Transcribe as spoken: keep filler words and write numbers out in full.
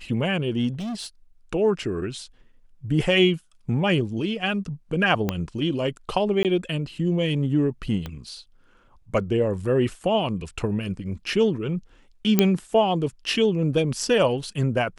humanity, these torturers behave mildly and benevolently like cultivated and humane Europeans. But they are very fond of tormenting children, even fond of children themselves in that